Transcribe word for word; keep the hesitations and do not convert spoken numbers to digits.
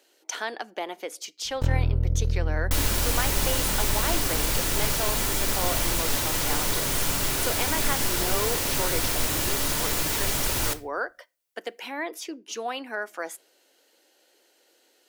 ton of benefits to children in particular who might face a wide range of mental, physical, and emotional challenges. So Emma has no shortage of needs or interest in her work, but the parents who join her for a